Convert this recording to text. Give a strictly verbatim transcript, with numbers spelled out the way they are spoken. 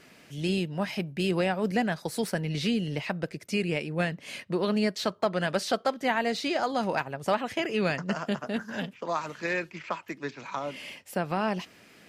لمحبي ويعود لنا خصوصا الجيل اللي حبك كتير يا إيوان بأغنية شطبنا. بس شطبتي على شيء الله أعلم. صباح الخير إيوان. صباح الخير، كيف صحتك؟ ماشي الحال؟ صباح